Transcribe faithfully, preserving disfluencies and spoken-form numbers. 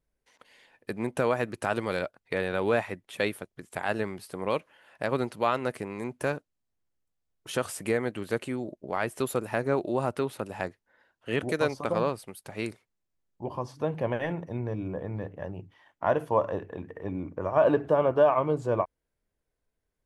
ان انت واحد بتتعلم ولا لا. يعني لو واحد شايفك بتتعلم باستمرار، هياخد انطباع عنك ان انت شخص جامد وذكي و- وعايز توصل لحاجة وهتوصل لحاجة. غير كده انت وخاصة خلاص مستحيل. وخاصة كمان ان ال... ان يعني عارف هو ال... ال... ال- العقل بتاعنا ده عامل زي